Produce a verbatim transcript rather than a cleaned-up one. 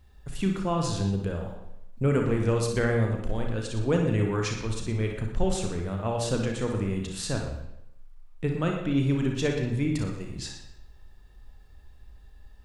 a few clauses in the bill, notably those bearing on the point as to when the new worship was to be made compulsory on all subjects over the age of seven. It might be he would object and veto these.